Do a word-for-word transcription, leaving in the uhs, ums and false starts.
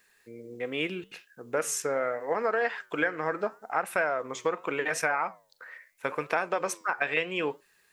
جميل. بس آه، وانا رايح الكليه النهارده، عارفه مشوار الكليه ساعه، فكنت قاعد بقى بسمع اغاني